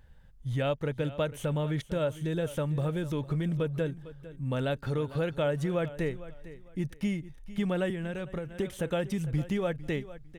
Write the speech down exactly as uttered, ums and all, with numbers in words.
या प्रकल्पात समाविष्ट असलेल्या संभाव्य जोखमींबद्दल मला खरोखर काळजी वाटते, इतकी की मला येणाऱ्या प्रत्येक सकाळचीच भीती वाटते.